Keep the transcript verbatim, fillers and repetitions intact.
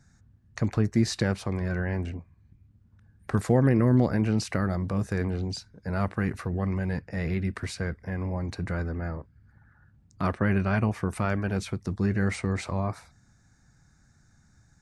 Complete these steps on the other engine. Perform a normal engine start on both engines and operate for one minute at eighty percent and one to dry them out. Operate at idle for five minutes with the bleed air source off.